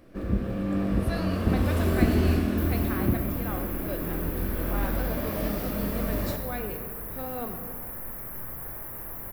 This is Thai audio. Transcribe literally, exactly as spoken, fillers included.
ซึ่งมันก็จะไปคล้ายๆกับที่เราเกิดนะว่าเออตัวเอ็นทีนี่มันช่วยเพิ่ม